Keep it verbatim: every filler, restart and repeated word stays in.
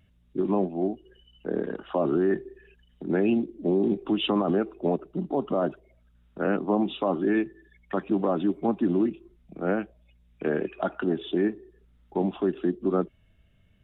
eu não vou é, fazer nem um posicionamento contra. Pelo contrário, é, vamos fazer para que o Brasil continue, né, é, a crescer como foi feito durante